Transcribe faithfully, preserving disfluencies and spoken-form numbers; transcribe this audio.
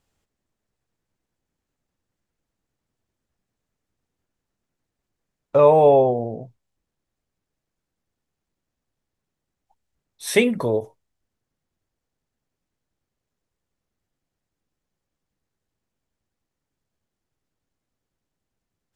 Oh, cinco.